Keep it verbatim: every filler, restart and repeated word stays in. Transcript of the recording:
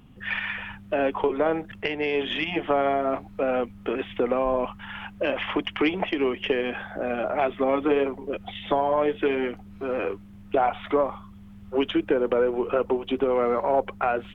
کلاً انرژی و به اصطلاح فوتپرینتی رو که از لحاظ سایز دستگاه وجود داره برای به وجود آوردن آب از